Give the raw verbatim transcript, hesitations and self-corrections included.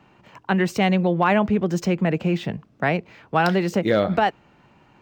understanding, well, why don't people just take medication, right? Why don't they just take, yeah. but